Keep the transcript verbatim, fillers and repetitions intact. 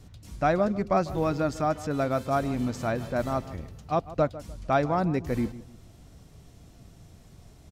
Taiwan के पास दो हज़ार सात से लगातार ये मिसाइल तैनात हैं। अब तक ताइवान ने करीब